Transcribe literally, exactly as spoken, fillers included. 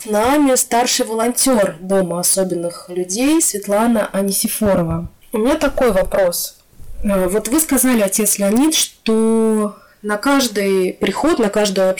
С нами старший волонтер Дома особенных людей Светлана Анисифорова. У меня такой вопрос. Вот вы сказали, отец Леонид, что на каждый приход, на каждую